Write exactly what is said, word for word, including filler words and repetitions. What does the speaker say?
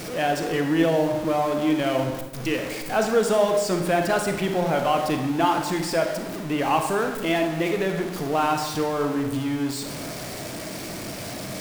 as a real, well, you know, dick. As a result, some fantastic people have opted not to accept the offer, and negative Glassdoor reviews